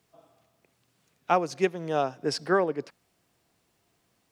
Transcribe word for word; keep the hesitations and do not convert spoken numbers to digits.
I was giving uh, this girl a guitar.